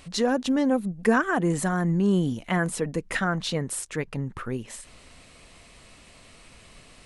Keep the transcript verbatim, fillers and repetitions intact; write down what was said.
"Judgment of God is on me," answered the conscience-stricken priest.